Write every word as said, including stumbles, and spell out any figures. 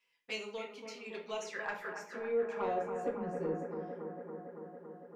May the Lord continue to bless your efforts through your trials and sicknesses.